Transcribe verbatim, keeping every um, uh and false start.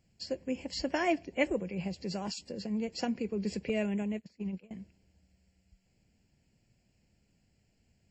That we have survived. Everybody has disasters, and yet some people disappear and are never seen again.